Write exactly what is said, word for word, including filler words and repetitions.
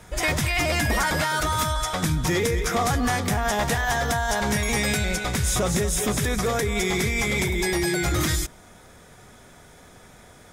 देखो न घरवा में सभे सुत गई।